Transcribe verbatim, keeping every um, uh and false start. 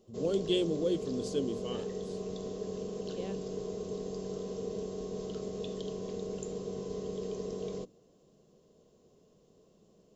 one game away from the semifinals. Yeah.